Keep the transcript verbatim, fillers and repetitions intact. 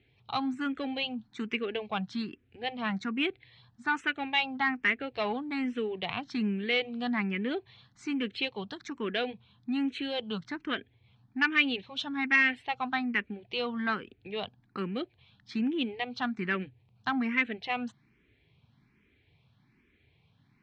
Ông Dương Công Minh, Chủ tịch Hội đồng Quản trị Ngân hàng cho biết, do Sacombank đang tái cơ cấu nên dù đã trình lên Ngân hàng Nhà nước xin được chia cổ tức cho cổ đông nhưng chưa được chấp thuận. Năm hai nghìn không trăm hai mươi ba, Sacombank đặt mục tiêu lợi nhuận ở mức chín nghìn năm trăm tỷ đồng, tăng mười hai phần trăm